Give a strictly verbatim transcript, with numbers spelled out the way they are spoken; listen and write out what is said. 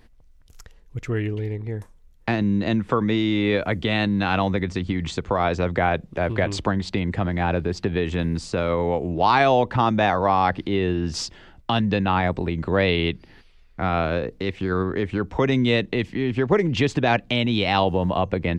Which way are you leaning here? And and for me, again, I don't think it's a huge surprise. I've got I've mm-hmm. got Springsteen coming out of this division. So while Combat Rock is undeniably great, uh, if you're if you're putting it if if you're putting just about any album up against